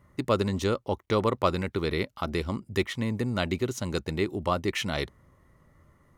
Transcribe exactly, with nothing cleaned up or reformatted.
രണ്ടായിരത്തി പതിനഞ്ച് ഒക്ടോബർ പതിനെട്ട് വരെ അദ്ദേഹം ദക്ഷിണേന്ത്യൻ നടിഗർ സംഘത്തിന്റെ ഉപാധ്യക്ഷനായിരുന്നു.